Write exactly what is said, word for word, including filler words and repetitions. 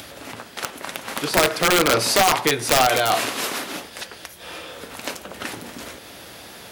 Just like turning a sock inside out.